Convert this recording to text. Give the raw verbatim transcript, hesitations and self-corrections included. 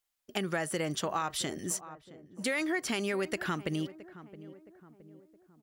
and residential options. During her tenure with the company,